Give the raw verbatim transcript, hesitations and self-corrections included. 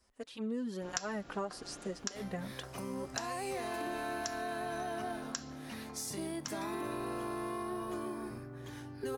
That he moves in higher classes, there's no doubt. Oh, ailleurs, c'est dans